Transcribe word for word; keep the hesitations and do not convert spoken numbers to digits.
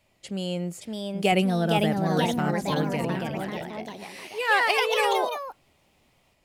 which means, which means getting a little getting bit a little more responsible. Getting, getting, getting, getting, getting, getting, getting, getting, getting, getting, getting, getting, getting, getting, getting, getting, getting,